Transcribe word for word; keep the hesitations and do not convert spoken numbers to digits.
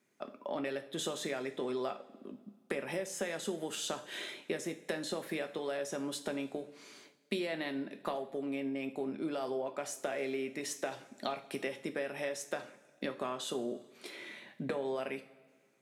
on eletty sosiaalituilla perheessä ja suvussa. Ja sitten Sofia tulee semmoista niin kuin pienen kaupungin niin kuin yläluokasta, eliitistä, arkkitehtiperheestä, joka asuu dollari